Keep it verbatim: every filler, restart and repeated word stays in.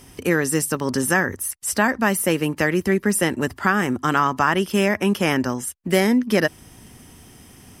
irresistible desserts. Start by saving thirty-three percent with Prime on all body care and candles. Then get a